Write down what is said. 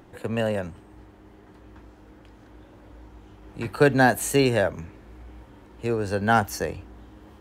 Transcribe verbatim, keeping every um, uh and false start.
Chameleon. You could not see him. He was a Nazi.